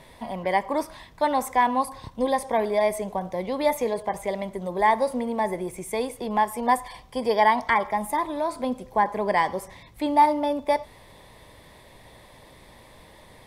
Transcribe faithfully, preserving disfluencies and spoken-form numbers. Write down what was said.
En Veracruz conozcamos nulas probabilidades en cuanto a lluvia, cielos parcialmente nublados, mínimas de dieciséis y máximas que llegarán a alcanzar los veinticuatro grados. Finalmente,